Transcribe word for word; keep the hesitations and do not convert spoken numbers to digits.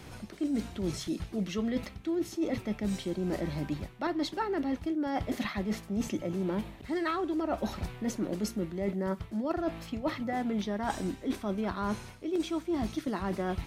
بكلمة تونسي وبجملة تونسي ارتكب جريمة إرهابية. بعد ما شبعنا بهالكلمة إثر حادثة نيس الأليمة، هنا نعاودوا مرة أخرى نسمعوا باسم بلادنا مورط في واحدة من الجرائم الفظيعة اللي مشوا فيها كيف العادة